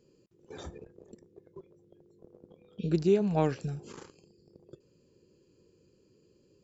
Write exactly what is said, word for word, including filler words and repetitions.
где можно